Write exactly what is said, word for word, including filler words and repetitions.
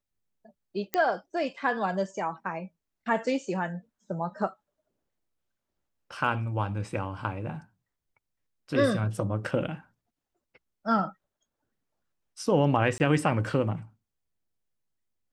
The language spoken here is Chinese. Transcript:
一个最贪玩的小孩，他最喜欢什么课？贪玩的小孩啦，最喜欢什么课啊？嗯，是我们马来西亚会上的课吗？